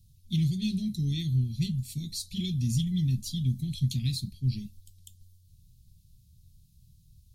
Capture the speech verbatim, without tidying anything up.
Il revient donc au héros Reed Fox, pilote des Illuminati, de contrecarrer ce projet.